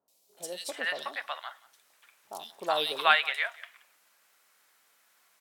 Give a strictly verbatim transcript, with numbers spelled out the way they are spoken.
Teleskop yapalım mı? Tamam, kulağa geliyor. Kulağa geliyor.